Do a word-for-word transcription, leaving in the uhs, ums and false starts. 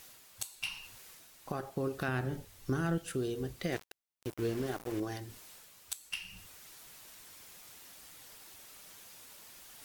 Koth pol kare maro chwe matek e dwe me abung'wen.